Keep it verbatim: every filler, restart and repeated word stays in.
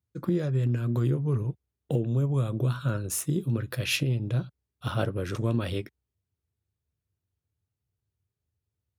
ku yaabaire naagoya oburo obumwe bwagwa ahansi omuri kashenda aha rubaju rw'amahega.